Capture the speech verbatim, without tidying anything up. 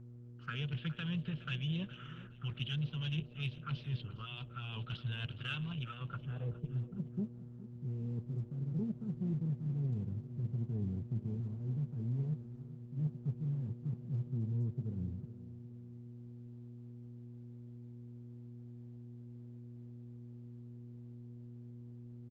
Sabía perfectamente, sabía, porque Johnny Somerville es, hace eso, va a ocasionar drama y va a ocasionar este impacto. Eh, por estar de risas y por estar de veras, un poquito de ello, así que ahí lo sabía, y esa persona es su nuevo Superman.